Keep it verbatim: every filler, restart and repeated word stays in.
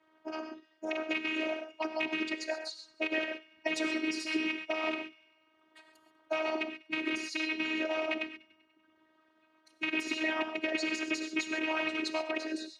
Um, on all the tests. And so you can see, um, um, you can see, um, you can see now, you guys, this is this red line between spot prices.